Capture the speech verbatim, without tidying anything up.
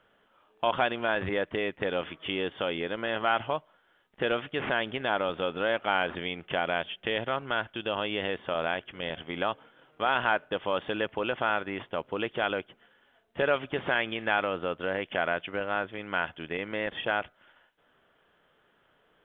آخرین وضعیت ترافیکی سایر محورها: ترافیک سنگین در آزادراه قزوین کرج تهران، محدوده های حصارک مهرویلا و حد فاصل پل فردیس تا پل کلاک. ترافیک سنگین در آزادراه کرج به قزوین، محدوده مهرشهر